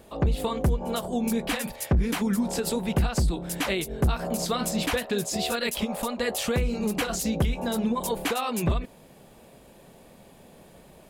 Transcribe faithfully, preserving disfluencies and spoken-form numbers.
Hab mich von unten nach oben gekämpft, Revoluzer so wie Castro. Ey, achtundzwanzig Battles, ich war der King von der Train. Und dass die Gegner nur Aufgaben waren.